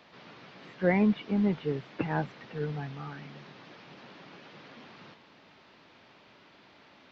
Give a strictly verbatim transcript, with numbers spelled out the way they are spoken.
Strange images passed through my mind.